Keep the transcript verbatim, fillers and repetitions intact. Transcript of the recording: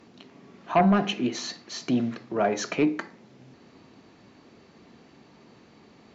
How much is Steamed Rice Cake?